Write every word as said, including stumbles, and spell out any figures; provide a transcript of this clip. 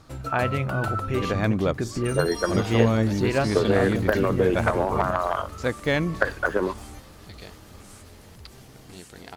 einigen europäischen Gebirgen. Neuseeland und Second.